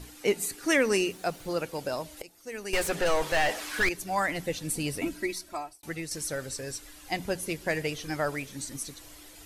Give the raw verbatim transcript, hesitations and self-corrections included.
It's clearly a political bill. It clearly is a bill that creates more inefficiencies, increased costs, reduces services, and puts the accreditation of our regions into